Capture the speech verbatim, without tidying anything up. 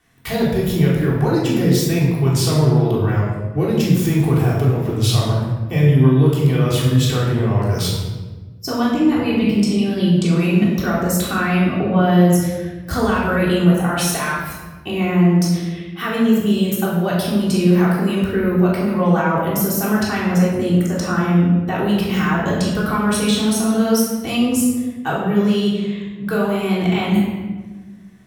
Kind of picking up here, what did you guys think when summer rolled around? What did you think would happen over the summer? And you were looking at us restarting in August. So one thing that we had been continually doing throughout this time was collaborating with our staff and having these meetings of what can we do, how can we improve, what can we roll out. And so summertime was, I think, the time that we can have a deeper conversation with some of those things, uh, really go in and